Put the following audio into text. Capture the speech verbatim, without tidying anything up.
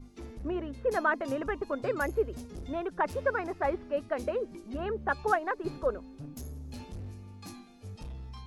మీరు ఇచ్చిన మాట నిలబెట్టుకుంటే మంచిది. నేను ఖచ్చితమైన సైజ్ కేక్ కంటే ఏం తక్కువైనా తీసుకోను.